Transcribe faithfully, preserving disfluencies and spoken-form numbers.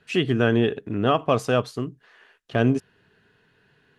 Bir şekilde hani ne yaparsa yapsın kendi